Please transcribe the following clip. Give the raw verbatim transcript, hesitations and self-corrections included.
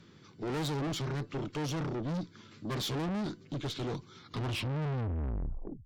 Olesa de Montserrat, Tortosa, Rubí, Barcelona i Castelló. A Barcelona...